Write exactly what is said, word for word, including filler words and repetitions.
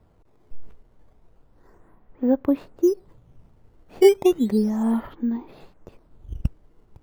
Запусти сингулярность.